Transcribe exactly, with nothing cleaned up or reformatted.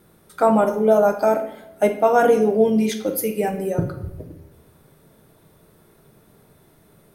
Kezka mardula dakar aipagarri dugun disko txiki handiak.